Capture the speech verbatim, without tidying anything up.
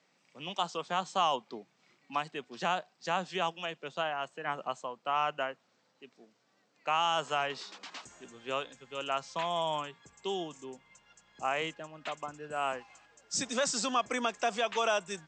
Eu nunca sofri assalto, mas tipo, já, já vi algumas pessoas a serem assaltadas, tipo, casas, tipo, violações, tudo. Aí tem muita bandidagem. Se tivesses uma prima que está agora de